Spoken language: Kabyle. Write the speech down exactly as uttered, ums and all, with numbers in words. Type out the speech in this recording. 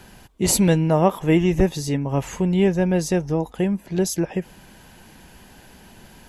Isem-nneɣ aqbayli d afzim, ɣef unyir d amaziɣ d urqim, fell-as lḥif.